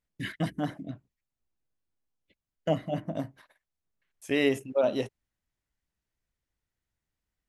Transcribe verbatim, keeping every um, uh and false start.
Sí, sí, bueno, y